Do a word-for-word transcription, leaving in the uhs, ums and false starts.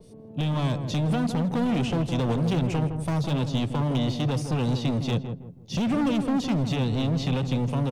另外，警方从公寓收集的文件中发现了几封米西的私人信件，其中的一封信件引起了警方的